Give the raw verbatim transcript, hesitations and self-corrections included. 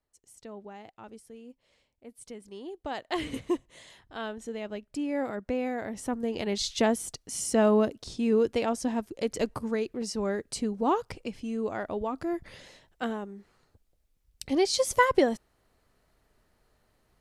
still wet. Obviously it's Disney, but um so they have like deer or bear or something, and it's just so cute. They also have, it's a great resort to walk if you are a walker, um and it's just fabulous.